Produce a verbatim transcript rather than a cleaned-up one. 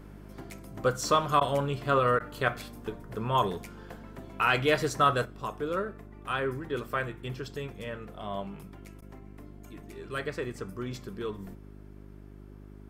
but somehow only Heller kept the, the model. I guess it's not that popular. I really find it interesting, and um, it, it, like I said, it's a breeze to build